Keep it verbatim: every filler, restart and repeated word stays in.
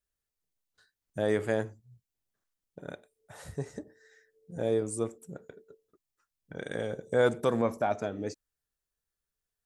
ايوه فاهم. ايوه بالظبط. آه، التربه بتاعته يعني ماشي.